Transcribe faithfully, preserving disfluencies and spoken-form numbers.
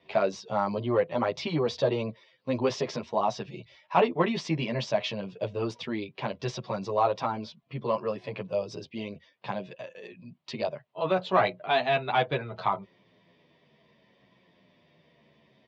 because um, when you were at M I T, you were studying linguistics and philosophy. How do you, where do you see the intersection of, of those three kind of disciplines? A lot of times people don't really think of those as being kind of uh, together. Oh, that's right. I, and I've been in the cognitive